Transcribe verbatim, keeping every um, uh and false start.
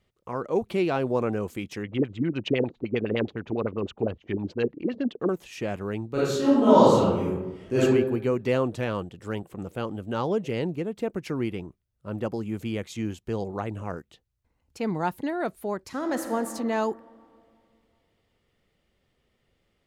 Our OK I Want to Know feature gives you the chance to get an answer to one of those questions that isn't earth-shattering, but, but still gnaws on you. This week we go downtown to drink from the fountain of knowledge and get a temperature reading. I'm W V X U's Bill Reinhart. Tim Ruffner of Fort Thomas wants to know,